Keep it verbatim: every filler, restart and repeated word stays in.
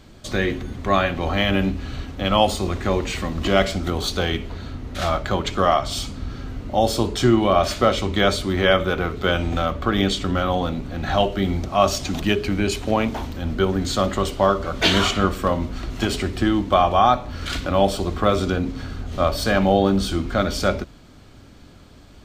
State, Brian Bohannon, and also the coach from Jacksonville State, uh, Coach Gross. Also two uh, special guests we have that have been uh, pretty instrumental in, in helping us to get to this point in building SunTrust Park, our commissioner from District two, Bob Ott, and also the president, uh, Sam Olens, who kind of set the